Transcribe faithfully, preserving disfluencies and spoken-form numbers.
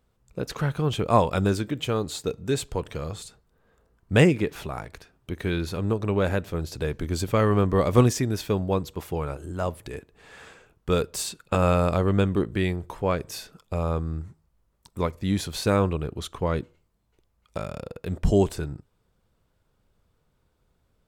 let's crack on to it. Oh, and there's a good chance that this podcast may get flagged because I'm not going to wear headphones today, because if I remember, I've only seen this film once before and I loved it. But uh, I remember it being quite, um, like the use of sound on it was quite uh, important.